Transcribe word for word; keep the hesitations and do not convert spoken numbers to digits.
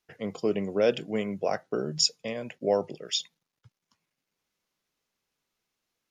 including red-winged blackbirds and warblers.